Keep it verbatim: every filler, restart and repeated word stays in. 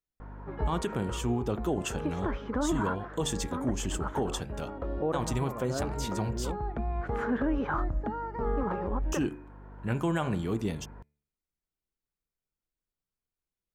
然后这本书的构成呢，是由二十几个故事所构成的。那我今天会分享其中几是能够让你有一点